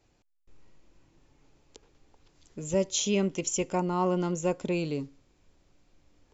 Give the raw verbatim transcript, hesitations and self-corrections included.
зачем ты все каналы нам закрыли